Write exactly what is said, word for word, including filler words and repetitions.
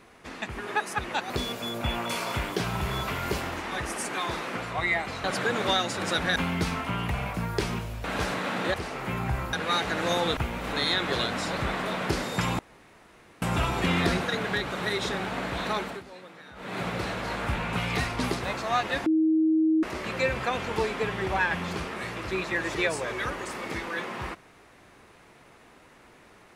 Oh yeah. It's been a while since I've had, yeah, had rock and roll in the ambulance. Anything to make the patient comfortable and happy. Thanks a lot, dude. You get them comfortable, you get them relaxed. It's easier to deal with. Nervous when we were in